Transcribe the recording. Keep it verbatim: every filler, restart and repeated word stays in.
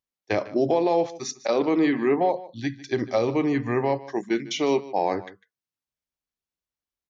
Der Oberlauf des Albany River liegt im Albany River Provincial Park.